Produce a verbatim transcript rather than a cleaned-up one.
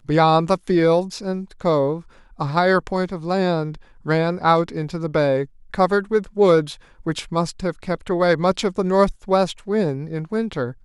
Beyond the fields and cove, a higher point of land ran out into the bay, covered with woods which must have kept away much of the northwest wind in winter.